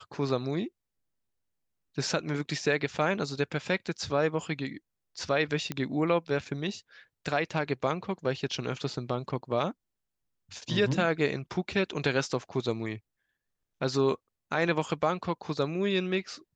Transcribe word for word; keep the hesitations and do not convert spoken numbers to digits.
Koh Samui. Das hat mir wirklich sehr gefallen. Also der perfekte zweiwöchige, zweiwöchige Urlaub wäre für mich drei Tage Bangkok, weil ich jetzt schon öfters in Bangkok war, vier Mhm. Tage in Phuket und der Rest auf Koh Samui. Also eine Woche Bangkok, Koh Samui in Mix